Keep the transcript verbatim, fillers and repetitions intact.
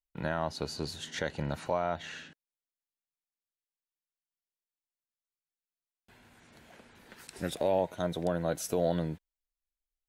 Now, so this is checking the flash. There's all kinds of warning lights still on in